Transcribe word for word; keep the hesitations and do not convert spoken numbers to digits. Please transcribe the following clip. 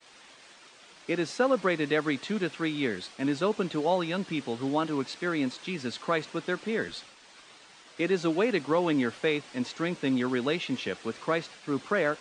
It is celebrated every two to three years and is open to all young people who want to experience Jesus Christ with their peers. It is a way to grow in your faith and strengthen your relationship with Christ through prayer,